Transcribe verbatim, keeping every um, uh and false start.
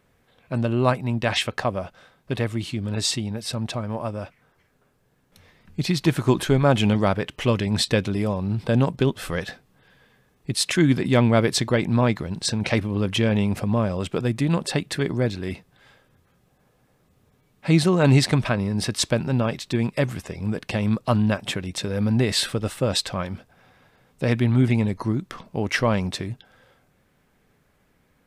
and the lightning dash for cover that every human has seen at some time or other. It is difficult to imagine a rabbit plodding steadily on. They're not built for it. It's true that young rabbits are great migrants and capable of journeying for miles, but they do not take to it readily. Hazel and his companions had spent the night doing everything that came unnaturally to them, and this for the first time. They had been moving in a group, or trying to.